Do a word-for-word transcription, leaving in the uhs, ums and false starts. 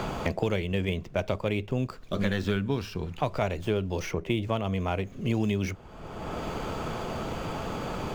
Korai növényt betakarítunk. Akár egy zöld borsót? Akár egy zöld borsót, így van, ami már június